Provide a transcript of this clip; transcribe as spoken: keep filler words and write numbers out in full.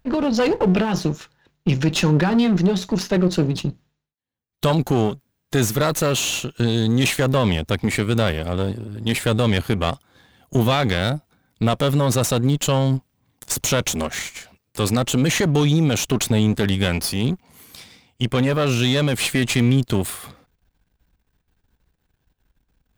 tego rodzaju obrazów i wyciąganiem wniosków z tego, co widzi. Tomku, ty zwracasz y, nieświadomie, tak mi się wydaje, ale nieświadomie chyba, uwagę na pewną zasadniczą sprzeczność. To znaczy my się boimy sztucznej inteligencji i ponieważ żyjemy w świecie mitów